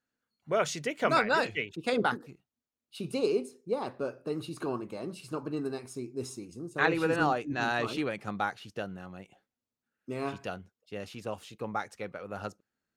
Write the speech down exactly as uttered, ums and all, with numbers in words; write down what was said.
Well, she did come no, back, no. didn't she? She came back. She did, yeah, but then she's gone again. She's not been in the next se this season. So Ali with an eye. No, she won't come back. She's done now, mate. Yeah. She's done. Yeah, she's off. She's gone back to go back with her husband.